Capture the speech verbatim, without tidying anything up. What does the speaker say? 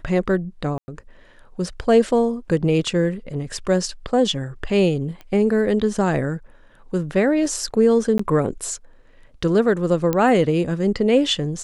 pampered dog, was playful, good-natured, and expressed pleasure, pain, anger, and desire with various squeals and grunts, delivered with a variety of intonations